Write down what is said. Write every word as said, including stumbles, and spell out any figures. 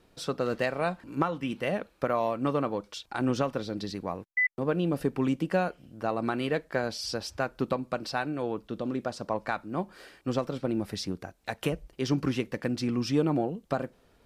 sota de terra, mal dit, eh? Però no dona vots. A nosaltres ens és igual. No venim a fer política de la manera que s'està tothom pensant o tothom li passa pel cap, no? Nosaltres venim a fer ciutat. Aquest és un projecte que ens il·lusiona molt per